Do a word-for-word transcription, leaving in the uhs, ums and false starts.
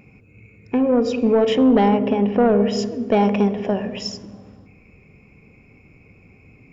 I was watching back and forth, back and forth.